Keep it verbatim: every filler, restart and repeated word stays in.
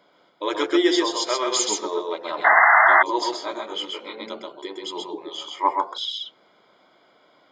La capella s'alçava sobre el penyal, de qual s'anaren desprenent amb el temps algunes roques.